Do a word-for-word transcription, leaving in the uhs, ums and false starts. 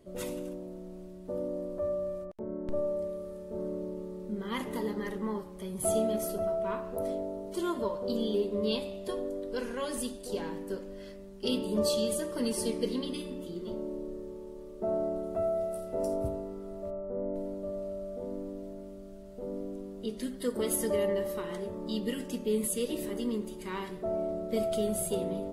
Marta la marmotta, insieme al suo papà, trovò il legnetto rosicchiato ed inciso con i suoi primi dentini. E tutto questo grande affare i brutti pensieri fa dimenticare, perché insieme